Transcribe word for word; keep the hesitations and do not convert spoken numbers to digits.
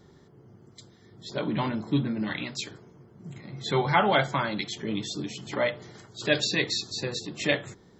so that we don't include them in our answer. Okay. So how do I find extraneous solutions, right? Step six says to check